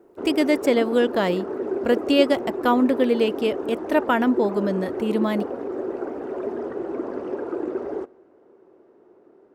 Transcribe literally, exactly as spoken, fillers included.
വ്യക്തിഗത ചെലവുകൾക്കായി പ്രത്യേക അക്കൗണ്ടുകളിലേക്ക് എത്ര പണം പോകുമെന്ന് തീരുമാനിക്കുക.